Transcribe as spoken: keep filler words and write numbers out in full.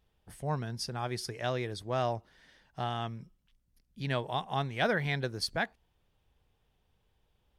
performance, and obviously Elliott as well. Um, you know, on, on the other hand of the spectrum,